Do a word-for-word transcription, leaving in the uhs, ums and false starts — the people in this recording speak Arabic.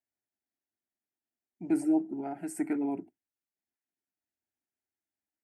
بالضبط، باحس كده برضه.